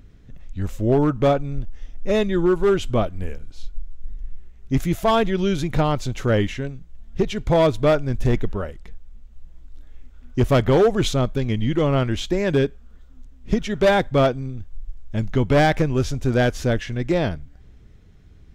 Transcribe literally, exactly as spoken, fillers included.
your forward button, and your reverse button is. If you find you're losing concentration, hit your pause button and take a break. If I go over something and you don't understand it, hit your back button and go back and listen to that section again.